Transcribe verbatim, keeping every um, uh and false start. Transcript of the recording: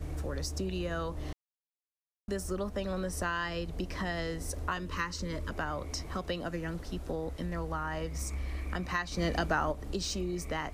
for the studio. This little thing on the side because I'm passionate about helping other young people in their lives. I'm passionate about issues that